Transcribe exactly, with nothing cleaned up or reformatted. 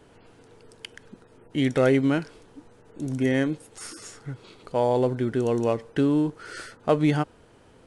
E drive में games, call of duty world war to. अब यहाँ